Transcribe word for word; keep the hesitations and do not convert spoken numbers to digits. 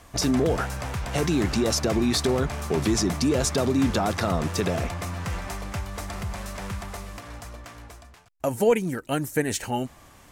and more. Head to your D S W store or visit D S W dot com today. Avoiding your unfinished home